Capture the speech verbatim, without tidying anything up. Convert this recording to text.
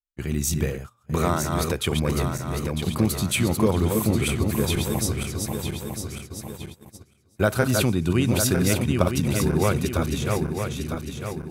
et les ibères, bruns de stature moyenne, qui constituent encore le fond de la population française. La tradition des druides enseignait qu'une partie des Gaulois était indigène.